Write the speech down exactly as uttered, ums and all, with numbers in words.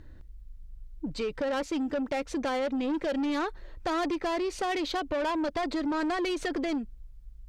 जेकर अस income tax दायर नेईं करने आं तां अधिकारी साढ़े शा बड़ा मता जुर्माना लेई सकदे न।